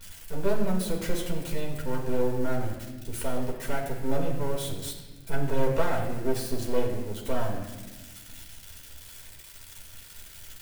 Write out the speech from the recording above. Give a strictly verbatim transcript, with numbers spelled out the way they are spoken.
And then when Sir Tristram came toward the old manor, he found the track of many horses, and thereby he wist his lady was gone.